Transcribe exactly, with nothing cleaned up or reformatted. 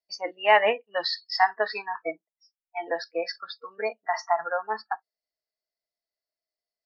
es el día de los santos inocentes, en los que es costumbre gastar bromas a